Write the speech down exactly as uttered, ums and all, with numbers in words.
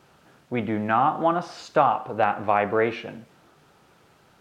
We do not want to stop that vibration.